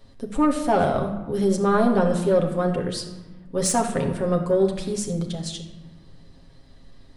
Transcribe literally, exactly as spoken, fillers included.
The poor fellow, with his mind on the field of wonders, was suffering from a gold piece indigestion.